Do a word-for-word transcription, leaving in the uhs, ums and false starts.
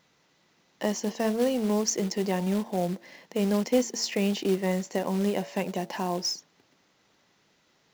As the family moves into their new home, they notice strange events that only affect their tiles.